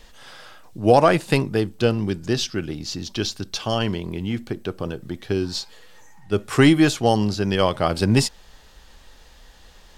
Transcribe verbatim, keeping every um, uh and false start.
What I think they've done with this release is just the timing, and you've picked up on it, because the previous ones in the archives, and this